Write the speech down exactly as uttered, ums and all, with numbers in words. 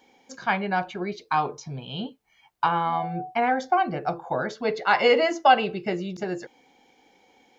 kind enough to reach out to me. Um, and I responded, of course, which I, it is funny because you said this